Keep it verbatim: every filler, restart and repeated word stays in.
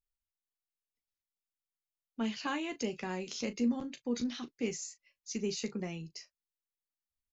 Mae rhai adegau lle dim ond bod yn hapus sydd eisiau gwneud.